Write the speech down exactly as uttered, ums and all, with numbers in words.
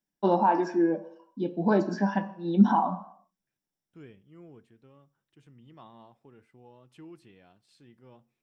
做的话，就是也不会就是很迷茫。对，因为我觉得就是迷茫啊，或者说纠结啊，是一个